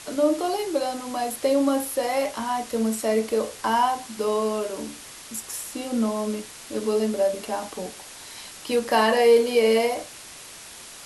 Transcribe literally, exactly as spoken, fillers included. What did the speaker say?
Eu não tô lembrando, mas tem uma série... Ai, tem uma série que eu adoro. Esqueci o nome, eu vou lembrar daqui a pouco. Que o cara, ele é